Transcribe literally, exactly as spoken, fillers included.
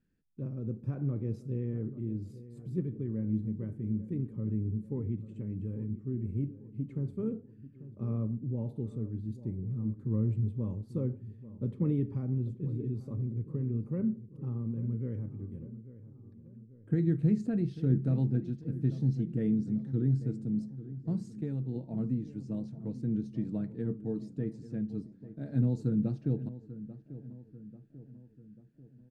Uh, the patent, I guess, there is specifically around using a graphene thin coating for a heat exchanger, improving heat heat transfer, um, whilst also resisting um, corrosion as well. So a twenty-year patent is, is, is, I think, the creme de la creme, um, and we're very happy to get it. Craig, your case study showed double-digit efficiency gains in cooling systems. How scalable are these results across industries like airports, data centers, and also industrial plants?